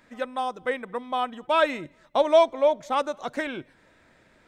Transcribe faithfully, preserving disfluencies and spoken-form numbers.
जन्नात ban ब्रह्मांड U pi अवलोक लोक सादत अखिल